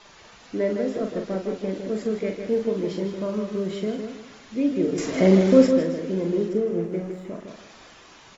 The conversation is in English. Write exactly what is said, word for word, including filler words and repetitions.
Members of the public can also get information from brochure, videos and posters in a major retail shop.